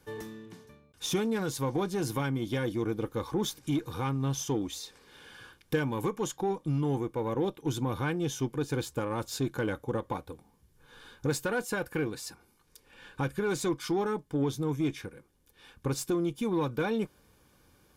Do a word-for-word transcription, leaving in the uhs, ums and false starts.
Сёння на Свабодзе з вами я, Юрый Дракахруст і Ганна Соусь. Тэма выпуску – новы паварот у змаганні супраць рэстарацыі каля курапатаў. Рэстарацыя адкрылася. Адкрылася ўчора позна ўвечары. Прадстаўнікі ўладальнік